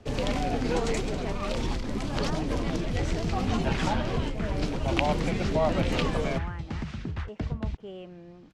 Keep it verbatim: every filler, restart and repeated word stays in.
Es como que